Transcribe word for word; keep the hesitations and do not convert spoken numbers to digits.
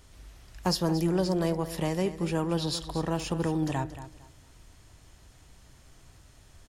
Esbandiu-les en aigua freda i poseu-les a escórrer sobre un drap.